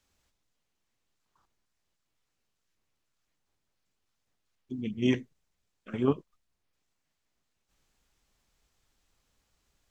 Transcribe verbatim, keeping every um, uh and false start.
جميل. ايوه.